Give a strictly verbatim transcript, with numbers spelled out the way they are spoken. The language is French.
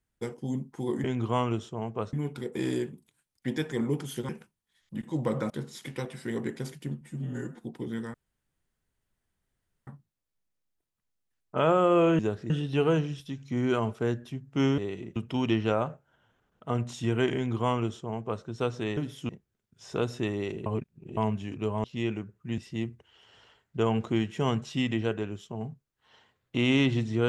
pour, une- pour une, Une grande leçon parce une autre et peut-être l'autre sera. Du coup, bah, dans ce que toi tu feras, ben, qu'est-ce que tu, tu me proposeras? euh, je dirais juste que en fait tu peux et surtout déjà en tirer une grande leçon parce que ça c'est ça c'est le rendu le rendu qui est le plus cible. Donc euh, tu en tires déjà des leçons et je dirais